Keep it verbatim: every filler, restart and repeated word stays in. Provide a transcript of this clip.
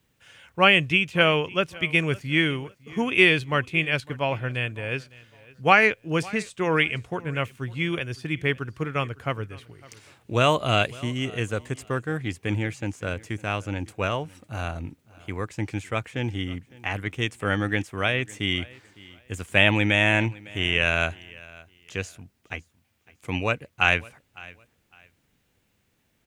Ryan Dito, let's begin with you. Who is Martin Escobar Hernandez? Why was his story important enough for you and the City Paper to put it on the cover this week? Well, uh, he is a Pittsburgher. He's been here since uh, two thousand twelve. Um, he works in construction. He advocates for immigrants' rights. He is a family man. He uh, just, I, from what I've